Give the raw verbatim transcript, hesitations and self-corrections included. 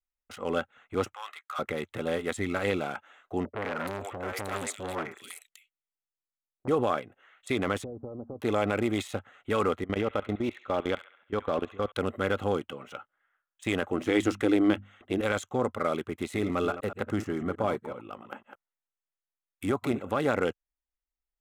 ole, jos pontikkaa keittelee ja sillä elää, kun perä muuta ei tanssi vaihtelehti. Jo vain, siinä me seisoimme sotilaina rivissä ja odotimme jotakin viskaalia, joka olisi ottanut meidät hoitoonsa. Siinä kun seisoskelimme, niin eräs korporaali piti silmällä, että pysyimme paikoillamme. Jokin vajaröt